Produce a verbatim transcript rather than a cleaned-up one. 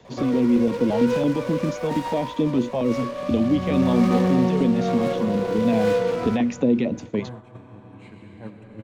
So maybe the, the long-term booking can still be questioned, but as far as, you know, weekend-long booking, doing this match and then the winner the next day getting to face